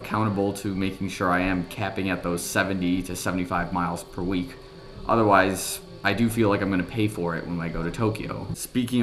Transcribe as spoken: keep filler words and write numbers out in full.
accountable to making sure I am capping at those seventy to seventy-five miles per week. Otherwise, I do feel like I'm going to pay for it when I go to Tokyo. Speaking